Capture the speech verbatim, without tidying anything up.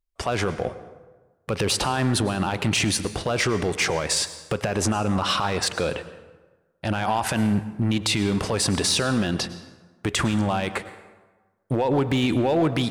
pleasurable. But there's times when I can choose the pleasurable choice, but that is not in the highest good. And I often need to employ some discernment between like, what would be, what would be